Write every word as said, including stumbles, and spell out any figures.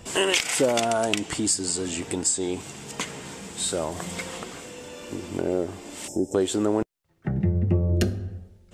and it's uh, in pieces, as you can see. So, uh, replacing the window.